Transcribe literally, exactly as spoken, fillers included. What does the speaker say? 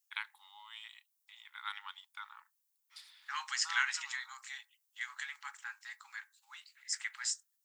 Dracu y, y la animalita, ¿no? No, pues claro, es que yo digo que, yo digo que lo impactante de comer cuy es que pues